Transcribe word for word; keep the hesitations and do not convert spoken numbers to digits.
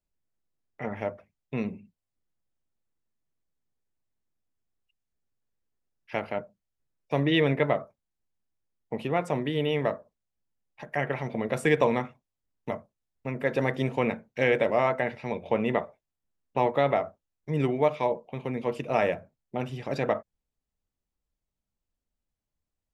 อ่าครับอืมครับครับซอมบี้มันก็แบบ ผมคิดว่าซอมบี้นี่แบบการกระทำของมันก็ซื่อตรงเนาะแบบมันก็จะมากินคนอ่ะเออแต่ว่าการกระทำของคนนี่แบบเราก็แบบไม่รู้ว่าเขาคนคนหนึ่งเขาคิดอะไรอ่ะบางทีเขาอาจจะแบบ